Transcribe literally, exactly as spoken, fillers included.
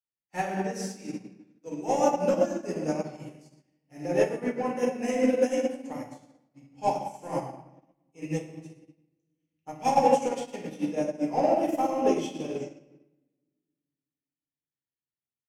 having this seal, the Lord knoweth them that are his, and that every one that nameth the name of Christ depart from iniquity. Now, Paul instructs Timothy that the only foundation that is